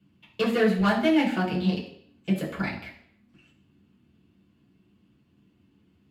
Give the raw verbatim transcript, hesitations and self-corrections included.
If there's one thing I fucking hate, it's a prank.